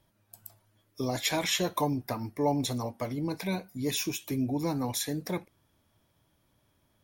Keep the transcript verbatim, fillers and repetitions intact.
La xarxa compta amb ploms en el perímetre i és sostinguda en el centre per un arc.